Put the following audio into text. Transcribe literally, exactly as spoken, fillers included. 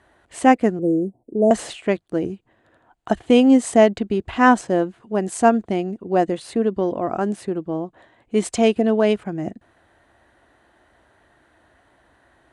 Secondly, less strictly, a thing is said to be passive when something, whether suitable or unsuitable, is taken away from it.